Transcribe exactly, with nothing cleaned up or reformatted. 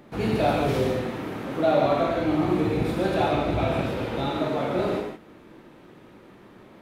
ఇది చాలా ఇప్పుడు ఆ వాటర్ మనం బిల్డింగ్స్లో చాలా కాల్ చేస్తాం. దాంతోపాటు